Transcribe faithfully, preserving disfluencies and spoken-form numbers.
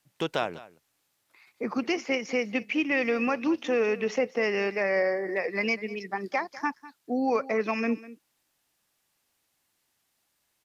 Total. Écoutez, c'est, c'est depuis le, le mois d'août de cette euh, la, l'année deux mille vingt-quatre où elles ont même